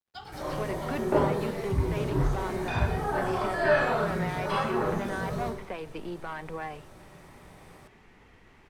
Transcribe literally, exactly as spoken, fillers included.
What a goodbye you've been saving Bonds on. Whether you just before we're married, you and I both saved the E-Bond way.